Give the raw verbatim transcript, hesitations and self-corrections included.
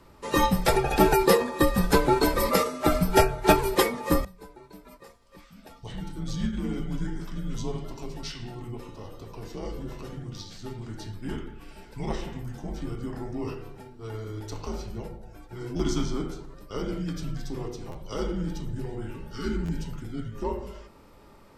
وحيد تنزيل مدير إقليمي وزارة الثقافة والشباب والرياضة قطاع الثقافة لإقليم مرزازان وراتنبيل. نرحب بكم في هذه الربوع الثقافية. ورزازات عالمية بتراثها، عالمية بنورها، عالمية كذلك